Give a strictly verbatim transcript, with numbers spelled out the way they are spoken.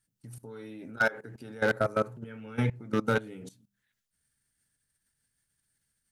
que foi na época que ele era casado com minha mãe e cuidou da gente.